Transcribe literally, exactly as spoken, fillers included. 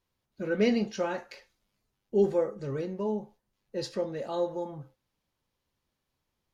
The remaining track, "Over the Rainbow", is from the album